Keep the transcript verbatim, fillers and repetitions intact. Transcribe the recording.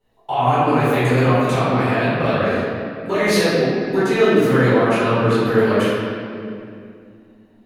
odd when I think of it off the top of my head, but like I said, w we're dealing with very large numbers and very large